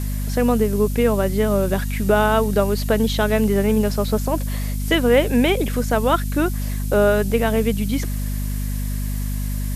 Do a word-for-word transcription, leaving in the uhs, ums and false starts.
seulement développé, on va dire, vers Cuba ou dans le Spanish Harlem des années mille neuf cent soixante. C'est vrai, mais il faut savoir que euh, dès l'arrivée du disque,